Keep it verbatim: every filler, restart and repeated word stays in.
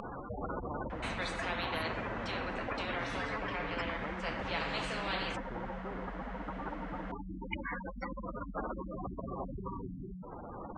versus having to do it with the, do it ourselves with the calculator. So yeah, it makes it a lot easier.